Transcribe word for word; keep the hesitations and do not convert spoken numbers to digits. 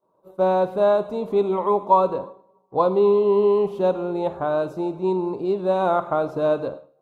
النفاثات في العقد ومن شر حاسد إذا حسد.